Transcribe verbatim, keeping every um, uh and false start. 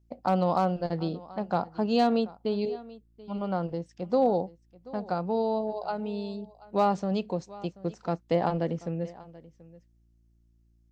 あの、編んだり、なんか、かぎ編みっていうものなんですけど、なんか、棒編みは、そのにこスティック使って編んだりするんです。